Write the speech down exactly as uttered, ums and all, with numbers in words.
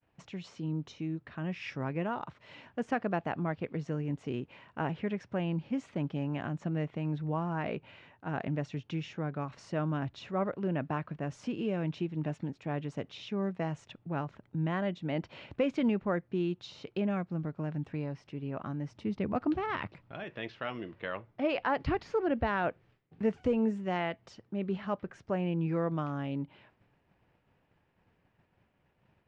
Investors seem to kind of shrug it off. Let's talk about that market resiliency. Uh, here to explain his thinking on some of the things why uh, investors do shrug off so much. Robert Luna back with us, C E O and Chief Investment Strategist at SureVest Wealth Management, based in Newport Beach, in our Bloomberg eleven thirty studio on this Tuesday. Welcome back. Hi, thanks for having me, Carol. Hey, uh, talk to us a little bit about the things that maybe help explain in your mind